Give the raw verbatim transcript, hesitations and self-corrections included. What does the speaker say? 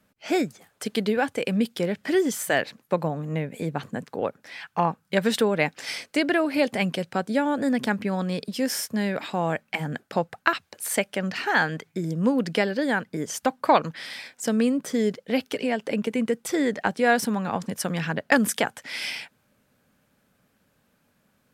Hej! Tycker du att det är mycket repriser på gång nu i Vattnet går? Ja, jag förstår det. Det beror helt enkelt på att jag, Nina Campioni, just nu har en pop-up second hand i Modgallerian i Stockholm. Så min tid räcker helt enkelt inte tid att göra så många avsnitt som jag hade önskat.